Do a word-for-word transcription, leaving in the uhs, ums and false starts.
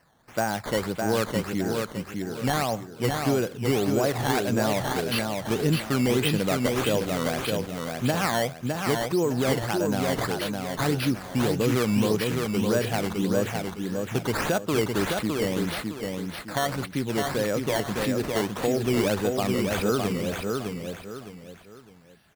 back because it's war computer. computer. Now, let's now, do, it, do a white hat analysis, analysis, the information, information about the sales interaction. Now, now, let's do a red hat analysis. analysis. How did you feel? Those are emotions. Those are the red hat is the red hat is the emotion. But to separate those two things causes people to say, okay, I can see this very coldly as if I'm observing it.